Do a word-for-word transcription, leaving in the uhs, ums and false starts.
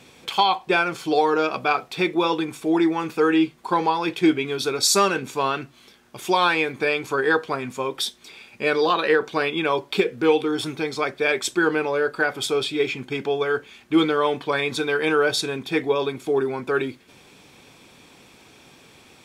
talk down in Florida about TIG welding forty-one thirty chromoly tubing. It was at a Sun and Fun, a fly-in thing for airplane folks. And a lot of airplane, you know, kit builders and things like that, Experimental Aircraft Association people, they're doing their own planes and they're interested in TIG welding forty-one thirty